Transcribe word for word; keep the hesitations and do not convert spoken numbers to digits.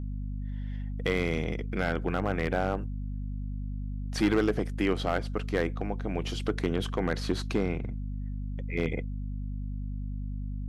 eh, de alguna manera sirve el efectivo, ¿sabes? Porque hay como que muchos pequeños comercios que... eh,